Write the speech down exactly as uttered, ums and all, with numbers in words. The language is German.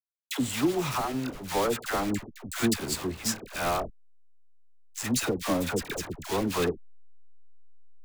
Johann Wolfgang Goethe, so hieß er, siebzehnhundertneunundvierzig geboren, wurde